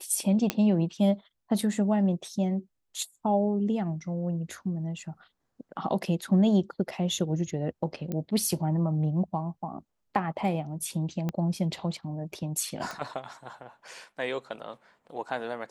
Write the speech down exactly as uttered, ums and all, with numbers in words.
前几天有一天，它就是外面天超亮，中午你出门的时候，好 OK，从那一刻开始我就觉得 OK，我不喜欢那么明晃晃、大太阳、晴天、光线超强的天气了。那也有可能，我看在外面